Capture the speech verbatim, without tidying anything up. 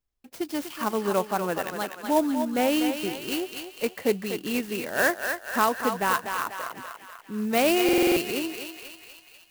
to just have a little fun with it. I'm like, well, maybe it could be easier. How could that happen? Maybe